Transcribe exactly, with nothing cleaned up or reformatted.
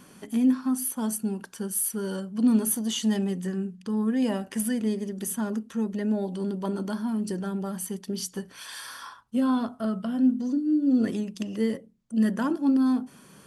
En hassas noktası. Bunu nasıl düşünemedim? Doğru ya, kızıyla ilgili bir sağlık problemi olduğunu bana daha önceden bahsetmişti. Ya e, ben bununla ilgili neden ona